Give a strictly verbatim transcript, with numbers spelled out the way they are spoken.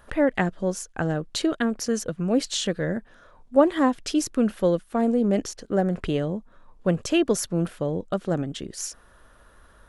Pared apples, allow two ounces of moist sugar, one half teaspoonful of finely minced lemon peel, one tablespoonful of lemon juice.